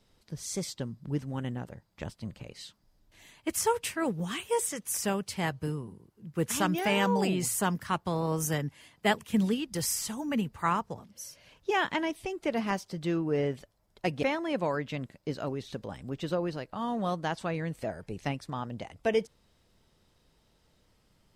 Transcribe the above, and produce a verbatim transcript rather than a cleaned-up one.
the system with one another, just in case. It's so true. Why is it so taboo with some families, some couples, and that can lead to so many problems? Yeah, and I think that it has to do with, again, family of origin is always to blame, which is always like, oh, well, that's why you're in therapy. Thanks, Mom and Dad. But it's